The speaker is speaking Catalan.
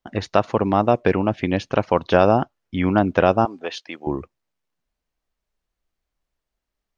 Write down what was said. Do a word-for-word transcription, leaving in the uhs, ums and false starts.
Està formada per una finestra forjada i una entrada amb vestíbul.